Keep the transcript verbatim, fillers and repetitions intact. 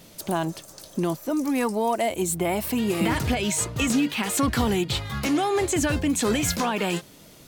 plant. Northumbria Water is there for you. That place is Newcastle College. Enrolment is open till this Friday.